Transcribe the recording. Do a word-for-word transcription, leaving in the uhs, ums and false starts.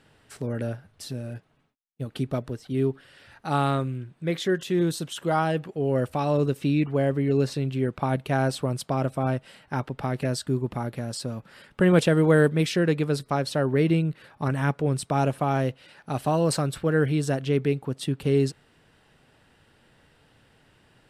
Florida to, you know, keep up with you. Um, make sure to subscribe or follow the feed wherever you're listening to your podcast. We're on Spotify, Apple Podcasts, Google Podcasts, so pretty much everywhere. Make sure to give us a five-star rating on Apple and Spotify. Uh, follow us on Twitter. He's at jbink with two Ks.